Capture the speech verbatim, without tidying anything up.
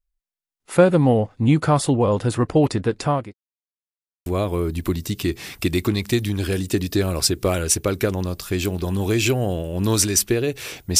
Furthermore, Newcastle World has reported that Target voir euh, du politique et, qui est déconnecté d'une réalité du terrain. Alors c'est pas c'est pas le cas dans notre région, dans nos régions, on, on ose l'espérer, mais